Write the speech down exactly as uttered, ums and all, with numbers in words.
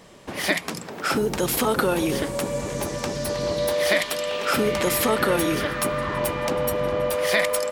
Who the fuck are you? Who the fuck are you?